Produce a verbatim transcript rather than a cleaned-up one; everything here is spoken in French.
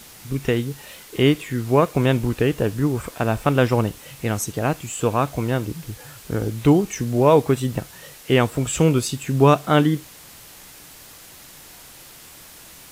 bouteilles et tu vois combien de bouteilles tu as bu à la fin de la journée. Et dans ces cas-là, tu sauras combien de, de, euh, d'eau tu bois au quotidien. Et en fonction de si tu bois un litre